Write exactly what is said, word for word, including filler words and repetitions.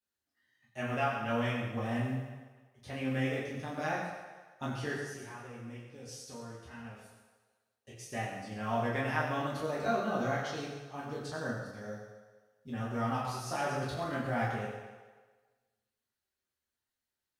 And without knowing when Kenny Omega can come back, I'm curious to see how they make this story kind of extend. You know, they're gonna have moments where like, oh no, they're actually on good terms. They're, you know, they're on opposite sides of the tournament bracket.